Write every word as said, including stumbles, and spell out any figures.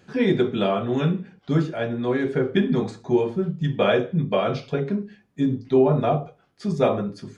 Redeplanungen durch eine neue Verbindungskurve die beiden Bahnstrecken in Dornap zusammenzuführen.